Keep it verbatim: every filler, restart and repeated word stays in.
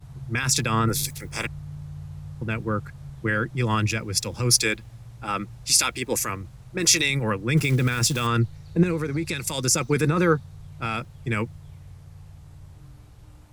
Mastodon, this is a competitive network where ElonJet was still hosted. Um, he stopped people from mentioning or linking to Mastodon. And then over the weekend followed this up with another, uh, you know,